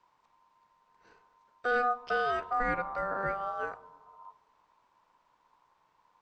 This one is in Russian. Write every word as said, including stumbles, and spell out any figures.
антимордовия.